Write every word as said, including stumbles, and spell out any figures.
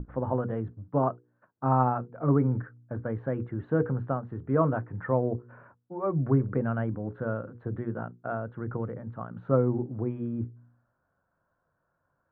for the holidays, but uh, owing, as they say, to circumstances beyond our control, we've been unable to to do that, uh, to record it in time. So we